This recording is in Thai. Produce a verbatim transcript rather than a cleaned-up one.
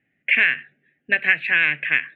ค่ะนาตาชาค่ะ